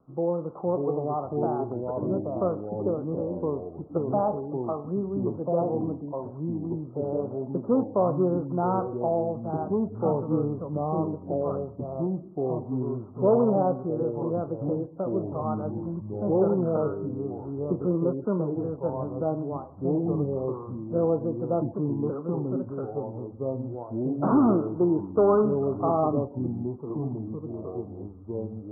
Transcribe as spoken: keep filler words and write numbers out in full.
bore the court with a lot of facts. In this particular case, the facts are really the devil's Medina. The case law here is not all that controversial between the two parties. What we have here is we have a case that was brought as an incident that occurred between Mister Majors and his then wife. There was a domestic disturbance that occurred. The story um,